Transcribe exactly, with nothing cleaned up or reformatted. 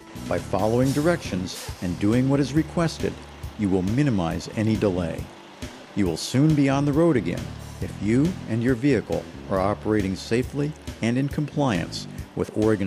By following directions and doing what is requested, you will minimize any delay. You will soon be on the road again if you and your vehicle are operating safely and in compliance with Oregon